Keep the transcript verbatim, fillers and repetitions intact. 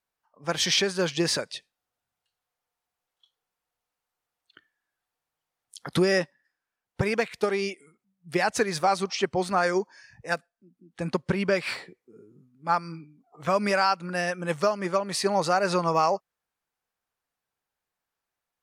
verše šesť až desať. A tu je príbeh, ktorý viacerí z vás určite poznajú. Ja tento príbeh mám veľmi rád, mne, mne veľmi, veľmi silno zarezonoval.